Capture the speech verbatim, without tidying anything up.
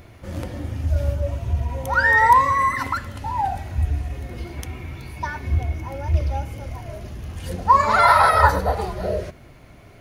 Stop this. I want to go so bad.